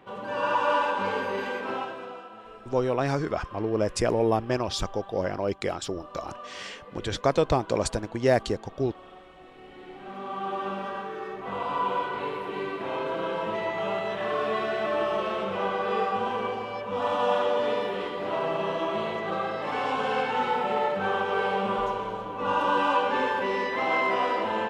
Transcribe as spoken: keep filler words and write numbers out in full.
Voi olla ihan hyvä. Mä luulen, että siellä ollaan menossa koko ajan oikeaan suuntaan. Mutta jos katsotaan tuollaista niin kuin jääkiekkokulttuuria,